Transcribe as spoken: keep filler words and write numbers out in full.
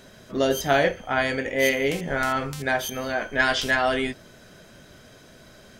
Blood type, I am an A. Um, national nationality,